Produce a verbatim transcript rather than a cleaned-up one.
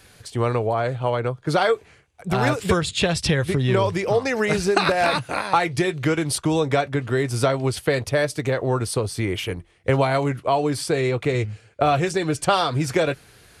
You want to know why? How I know? Because I the uh, real, first the, chest hair for the, you. No, the oh. only reason that I did good in school and got good grades is I was fantastic at word association, and why I would always say, okay, uh, his name is Tom. He's got a